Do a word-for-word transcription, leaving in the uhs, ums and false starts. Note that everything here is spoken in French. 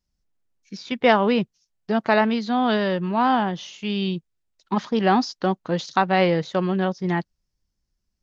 C'est super, oui. Donc, à la maison, euh, moi, je suis en freelance, donc euh, je travaille euh, sur mon ordinateur.